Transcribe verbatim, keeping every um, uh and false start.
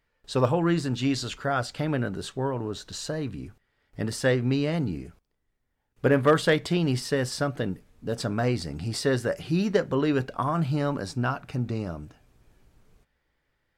So the whole reason Jesus Christ came into this world was to save you and to save me and you. But in verse eighteen, he says something that's amazing. He says that he that believeth on him is not condemned.